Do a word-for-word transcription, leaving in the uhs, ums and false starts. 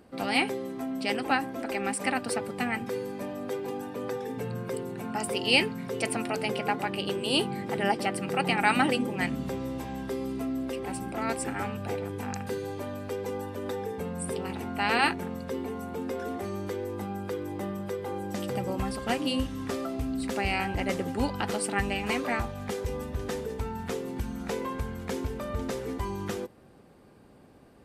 Pokoknya jangan lupa pakai masker atau sapu tangan. Pastiin cat semprot yang kita pakai ini adalah cat semprot yang ramah lingkungan. Kita semprot sampai rata. Setelah rata, kita bawa masuk lagi supaya nggak ada debu atau serangga yang nempel.